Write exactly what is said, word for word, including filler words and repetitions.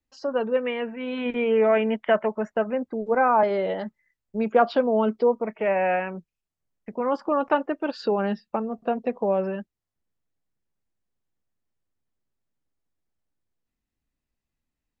Adesso da due mesi ho iniziato questa avventura e mi piace molto perché si conoscono tante persone, si fanno tante cose.